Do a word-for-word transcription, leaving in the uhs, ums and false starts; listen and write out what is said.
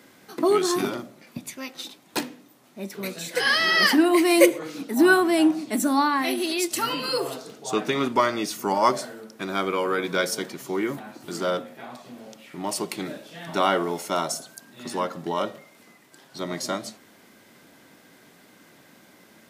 Hold on. Uh, it twitched. It twitched. It's moving. It's moving. It's alive. His toe moved. So the thing with buying these frogs and have it already dissected for you is that the muscle can die real fast because lack of blood. Does that make sense?